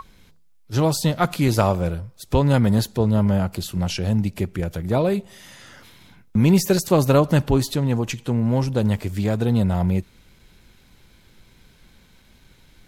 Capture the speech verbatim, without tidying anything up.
Že vlastne, aký je záver? Splňame, nesplňame, aké sú naše handicapy a tak ďalej. Ministerstvo a zdravotné poisťovne voči k tomu môžu dať nejaké vyjadrenie námiet.